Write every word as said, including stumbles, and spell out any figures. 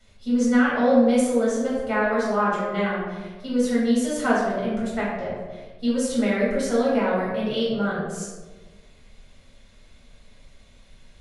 He was not old Miss Elizabeth Gower's lodger now. He was her niece's husband in prospective. He was to marry Priscilla Gower in eight months.